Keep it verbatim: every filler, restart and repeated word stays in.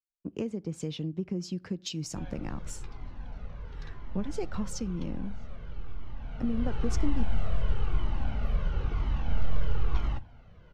is a decision because you could choose something else. What is it costing you? I mean, look, this can be